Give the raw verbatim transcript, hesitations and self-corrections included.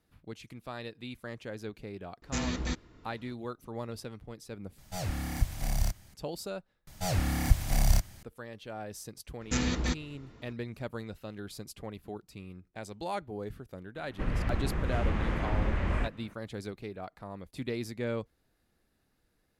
which you can find at the franchise o k dot com. I do work for one oh seven point seven The F- Tulsa, the franchise since twenty eighteen, and been covering the Thunder since twenty fourteen as a blog boy for Thunder Digest. I just put out a new column at the franchise o k dot com of two days ago.